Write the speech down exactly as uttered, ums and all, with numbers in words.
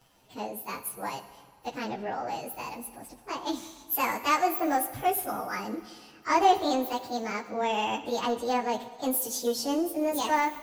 because that's what the kind of role is that I'm supposed to play. So that was the most personal one. Other themes that came up were the idea of like institutions in this yeah. book.